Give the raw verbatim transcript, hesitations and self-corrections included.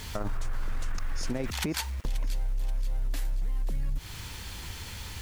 uh, snake pit.